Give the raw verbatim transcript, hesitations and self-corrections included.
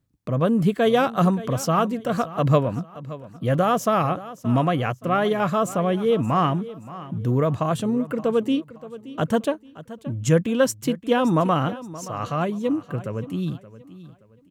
प्रबन्धिकया अहं प्रसादितः अभवं यदा सा मम यात्रायाः समये मां दूरभाषं कृतवती अथ च जटिलस्थित्यां मम साहाय्यं कृतवती।